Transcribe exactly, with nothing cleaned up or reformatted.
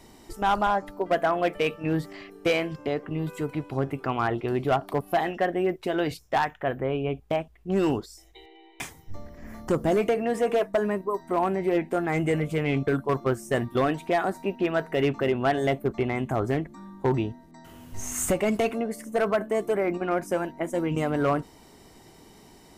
इसमें मैं आपको बताऊंगा tech news ten tech news जो कि बहुत ही कमाल की होगी, जो आपको फैन कर देगी। चलो स्टार्ट कर दे ये टेक न्यूज़। तो पहली टेक न्यूज़ है कि एप्पल मैकबुक प्रो ने जो एट और nine generation Intel core processor launch किया, उसकी कीमत करीब करीब one lakh fifty nine thousand होगी। सेकंड टेक न्यूज़ की तरफ बढ़ते हैं तो रेडमी नोट सेवन एस अब इंडिया में लॉन्च